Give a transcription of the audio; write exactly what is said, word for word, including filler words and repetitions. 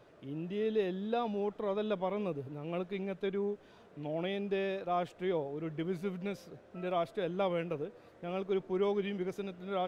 ഇന്ത്യയിലെ എല്ലാ വോട്ടറും അതല്ല പറയുന്നത്. ഞങ്ങൾക്ക് ഇങ്ങനത്തെ ഒരു നോണയൻ്റെ രാഷ്ട്രീയമോ ഒരു ഡിവിസിവ്നെസ്സിൻ്റെ രാഷ്ട്രീയം അല്ല വേണ്ടത്. ഞങ്ങൾക്കൊരു പുരോഗതിയും വികസനത്തിൻ്റെ